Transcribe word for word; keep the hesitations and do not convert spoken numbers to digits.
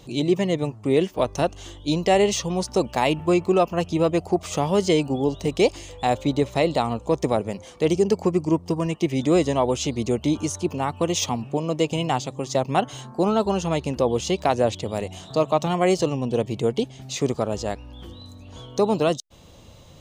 Eleven এবং twelve অর্থাৎ ইন্টারের সমস্ত গাইড বইগুলো আপনারা কিভাবে খুব সহজেই গুগল থেকে পিডিএফ ফাইল ডাউনলোড করতে পারবেন। তো এটি কিন্তু খুবই গুরুত্বপূর্ণ একটি ভিডিও, এই জন্য অবশ্যই ভিডিওটি স্কিপ না করে সম্পূর্ণ দেখে নিন। আশা করছি আপনার কোনো না কোনো সময় কিন্তু অবশ্যই কাজে আসতে পারে। তো আর কথা না বাড়িয়ে চলুন বন্ধুরা ভিডিওটি শুরু করা যাক। তো বন্ধুরা